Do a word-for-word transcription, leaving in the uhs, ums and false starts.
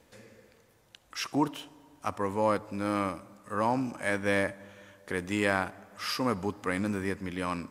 shkurt aprovohet në Rom edhe kredia shumë e butë prej nëntëdhjetë milion